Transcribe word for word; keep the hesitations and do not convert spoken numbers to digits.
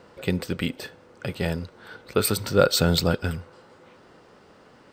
into the beat again. So let's listen to that sounds like then.